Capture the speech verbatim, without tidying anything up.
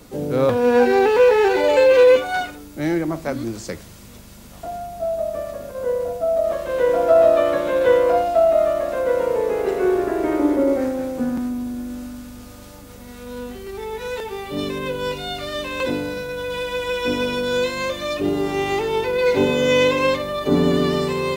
Ja. Nu är man färdig med sex.